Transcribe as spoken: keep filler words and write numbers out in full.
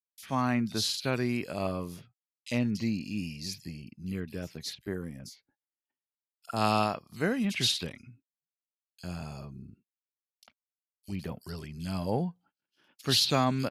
find the study of N D Es, the near-death experience, uh, very interesting. Um, we don't really know. For some,